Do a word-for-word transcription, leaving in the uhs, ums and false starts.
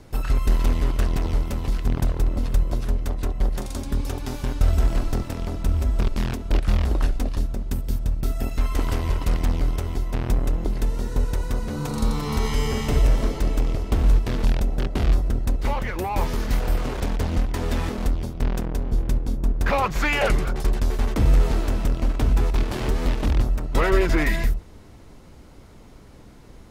Can't see him! Where is he?